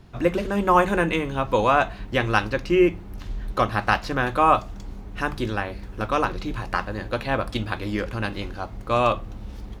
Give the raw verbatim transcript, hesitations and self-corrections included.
เล็กๆน้อยๆเท่านั้นเองครับบอกว่าอย่างหลังจากที่ก่อนผ่าตัดใช่ไหมก็ห้ามกินอะไรแล้วก็หลังจากที่ผ่าตัดแล้วเนี่ยก็แค่แบบกินผักเยอะๆเท่านั้นเองครับก็